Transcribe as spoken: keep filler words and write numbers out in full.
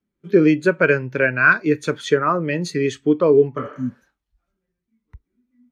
S'utilitza per entrenar i excepcionalment s'hi disputa algun partit.